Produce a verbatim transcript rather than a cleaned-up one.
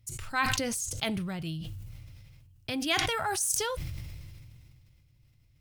practiced and ready. And yet there are still